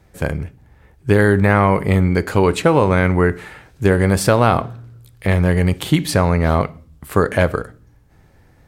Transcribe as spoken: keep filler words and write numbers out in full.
Then they're now in the Coachella land where they're going to sell out, and they're going to keep selling out forever.